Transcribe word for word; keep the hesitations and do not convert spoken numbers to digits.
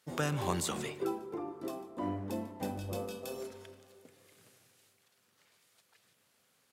Beim Honsovi.